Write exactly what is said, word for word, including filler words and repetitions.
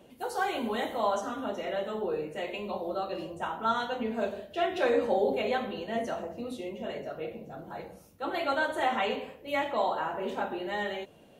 咁所以每一個參賽者咧都會即係經過好多嘅練習啦，跟住去將最好嘅一面咧就係、是、挑選出嚟就俾評審睇。咁你覺得即係喺呢一個誒比賽入邊咧，你